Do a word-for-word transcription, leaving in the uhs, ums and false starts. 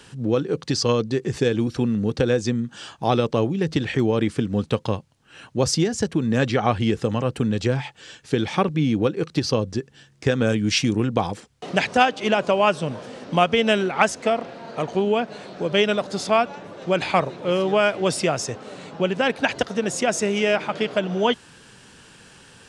والاقتصاد ثالوث متلازم على طاولة الحوار في الملتقى. والسياسة الناجعة هي ثمرة النجاح في الحرب والاقتصاد كما يشير البعض. نحتاج إلى توازن ما بين العسكر القوة وبين الاقتصاد والحرب والسياسة، ولذلك نعتقد أن السياسة هي حقيقة الموجهة